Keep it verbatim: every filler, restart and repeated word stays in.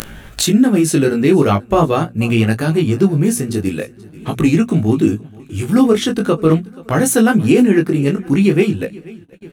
சின்ன வயசுல இருந்தே ஒரு அப்பாவா நீங்க எனக்காக எதுவுமே செஞ்சதில்லை. அப்படி இருக்கும்போது இவ்ளோ வருஷத்துக்கு அப்புறம் பழசெல்லாம் ஏன் இழுக்கிறீங்கன்னு புரியவே இல்லை.